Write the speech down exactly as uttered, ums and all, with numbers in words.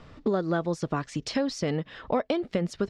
blood levels of oxytocin, or infants with